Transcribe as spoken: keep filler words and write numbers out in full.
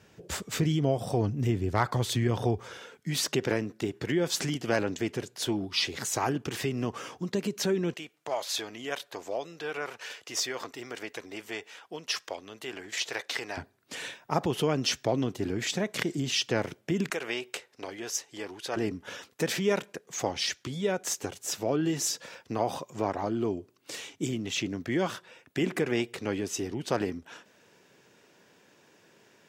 freimachen und nicht wie wegsuchen. Ausgebrannte Berufsleute wollen wieder zu sich selber finden. Und dann gibt's auch noch die passionierten Wanderer, die suchen immer wieder neue und spannende Laufstrecken. Aber so eine spannende Laufstrecke ist der Pilgerweg Neues Jerusalem. Der führt von Spiez, der Zwallis, nach Varallo. In seinem Buch Pilgerweg Neues Jerusalem